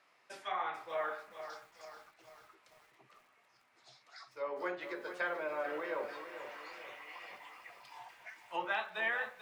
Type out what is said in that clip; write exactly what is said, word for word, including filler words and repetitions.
That's fine, Clark. Clark, Clark, Clark. So when'd you get the tenement on wheels? Oh, that there?